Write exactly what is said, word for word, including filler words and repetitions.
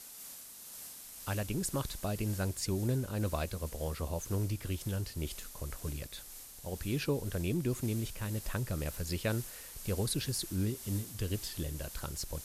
Allerdings macht bei den Sanktionen eine weitere Branche Hoffnung, die Griechenland nicht kontrolliert. Europäische Unternehmen dürfen nämlich keine Tanker mehr versichern, die russisches Öl in Drittländer transportieren.